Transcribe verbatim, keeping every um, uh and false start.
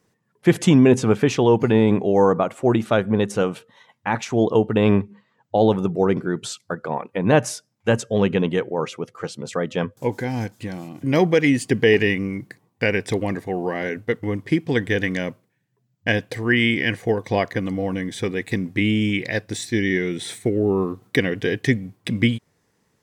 fifteen minutes of official opening or about forty-five minutes of actual opening, all of the boarding groups are gone. And that's that's only going to get worse with Christmas, right, Jim? Oh, God, yeah. Nobody's debating that it's a wonderful ride, but when people are getting up at three and four o'clock in the morning so they can be at the studios for, you know, to, to be